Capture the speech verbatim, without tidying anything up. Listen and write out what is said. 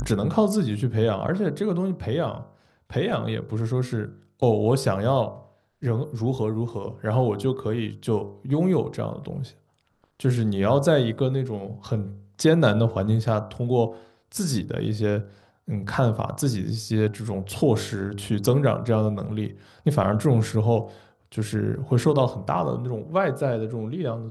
只能靠自己去培养，而且这个东西培养培养也不是说是哦，我想要人如何如何，然后我就可以就拥有这样的东西，就是你要在一个那种很艰难的环境下，通过自己的一些嗯看法，自己的一些这种措施去增长这样的能力，你反而这种时候就是会受到很大的那种外在的这种力量的